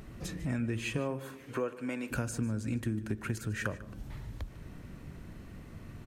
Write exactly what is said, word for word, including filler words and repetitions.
And the shelf brought many customers into the crystal shop.